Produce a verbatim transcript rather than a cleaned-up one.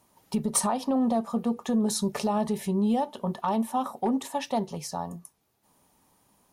Die Bezeichnungen der Produkte müssen klar definiert und einfach und verständlich sein.